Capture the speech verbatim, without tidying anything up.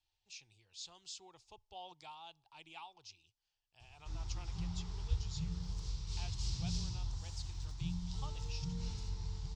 here, some sort of football god ideology, and I'm not trying to get too religious here, as to whether or not the Redskins are being punished